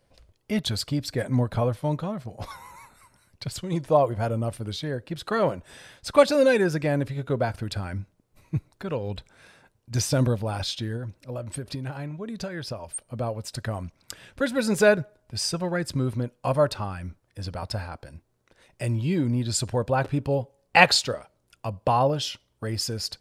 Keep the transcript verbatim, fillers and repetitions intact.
It just keeps getting more colorful and colorful. Just when you thought we've had enough for this year, it keeps growing. So question of the night is, again, if you could go back through time, good old December of last year, eleven fifty-nine, what do you tell yourself about what's to come? First person said, the civil rights movement of our time is about to happen, and you need to support Black people extra. Abolish racist